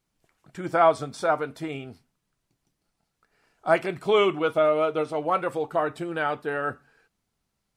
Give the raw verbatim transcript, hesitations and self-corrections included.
two thousand seventeen. I conclude with a, there's a wonderful cartoon out there